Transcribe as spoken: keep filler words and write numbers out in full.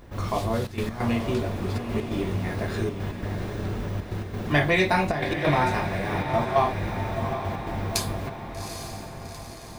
ขอโทษจริงๆทำในที่แบบรู้สึกไม่ดีอะไรเงี้ยแต่คือแม็กไม่ได้ตั้งใจที่จะมาสายนะครับแล้วก็